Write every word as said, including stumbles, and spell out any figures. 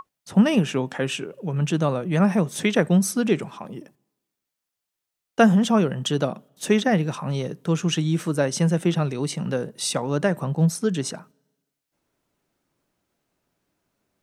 从那个时候开始，我们知道了原来还有催债公司这种行业。但很少有人知道，催债这个行业多数是依附在现在非常流行的小额贷款公司之下。